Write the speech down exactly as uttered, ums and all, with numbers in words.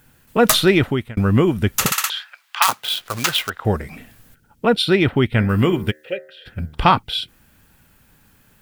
Let's see if we can remove the clicks and pops from this recording. Let's see if we can remove the clicks and pops.